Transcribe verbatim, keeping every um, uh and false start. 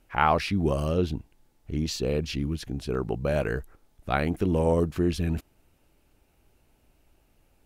how she was, and he said she was considerable better. Thank the Lord for his infant.